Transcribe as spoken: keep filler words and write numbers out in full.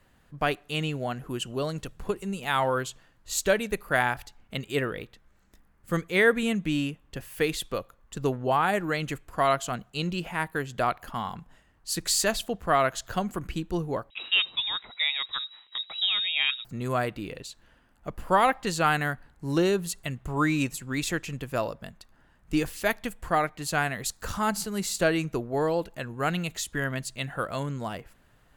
by anyone who is willing to put in the hours, study the craft, and iterate. From Airbnb to Facebook to the wide range of products on indie hackers dot com, successful products come from people who are new ideas. A product designer lives and breathes research and development. The effective product designer is constantly studying the world and running experiments in her own life.